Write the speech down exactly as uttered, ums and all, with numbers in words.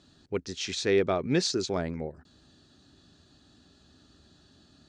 What did she say about Missus Langmore?